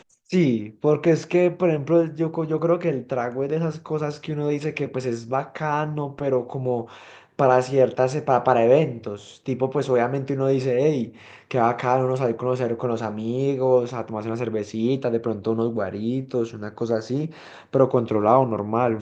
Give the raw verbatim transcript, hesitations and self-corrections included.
Sí, porque es que, por ejemplo, yo, co- yo creo que el trago es de esas cosas que uno dice que pues es bacano, pero como para ciertas, eh, para, para eventos, tipo pues obviamente uno dice, hey, qué bacano uno salir a conocer con los amigos, a tomarse una cervecita, de pronto unos guaritos, una cosa así, pero controlado, normal.